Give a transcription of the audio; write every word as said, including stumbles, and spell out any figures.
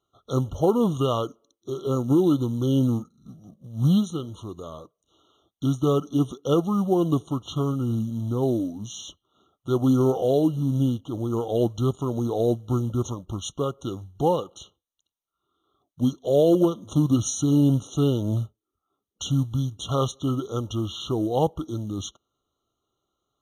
And part of that, and really the main reason for that, is that if everyone in the fraternity knows that we are all unique and we are all different, we all bring different perspective, but we all went through the same thing to be tested and to show up in this